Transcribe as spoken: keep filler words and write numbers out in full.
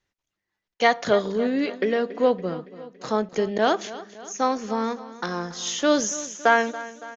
quatre rue Le Courbe, trente-neuf, cent vingt à Chaussin